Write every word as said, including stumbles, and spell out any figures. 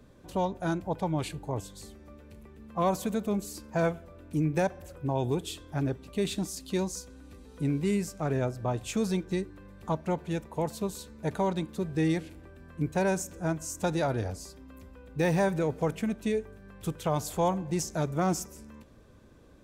control and automation courses. Our students have in-depth knowledge and application skills in these areas by choosing the appropriate courses according to their interest and study areas. They have the opportunity to transform this advanced